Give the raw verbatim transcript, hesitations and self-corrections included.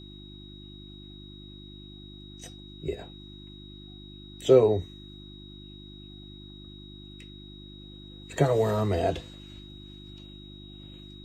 Yeah. So, it's kind of where I'm at.